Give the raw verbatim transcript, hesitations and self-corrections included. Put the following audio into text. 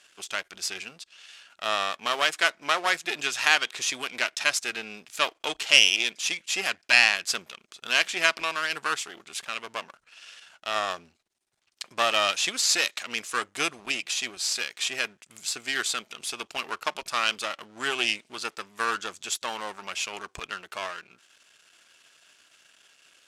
those type of decisions. Uh, my wife got my wife didn't just have it because she went and got tested and felt okay, and she she had bad symptoms, and it actually happened on our anniversary, which is kind of a bummer. Um, but uh, she was sick. I mean, for a good week, she was sick. She had severe symptoms to the point where a couple times I really was at the verge of just throwing her over my shoulder, putting her in the car, and